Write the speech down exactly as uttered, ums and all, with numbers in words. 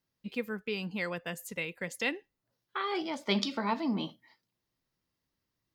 Thank you for being here with us today, Kristen. Hi, yes, thank you for having me.